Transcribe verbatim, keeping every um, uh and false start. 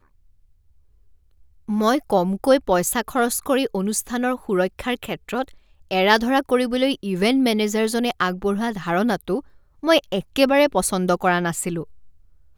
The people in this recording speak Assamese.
মই কমকৈ পইচা খৰচ কৰি অনুষ্ঠানৰ সুৰক্ষাৰ ক্ষেত্ৰত এৰা ধৰা কৰিবলৈ ইভেণ্ট মেনেজাৰজনে আগবঢ়োৱা ধাৰণাটো মই একেবাৰে পচন্দ কৰা নাছিলোঁ।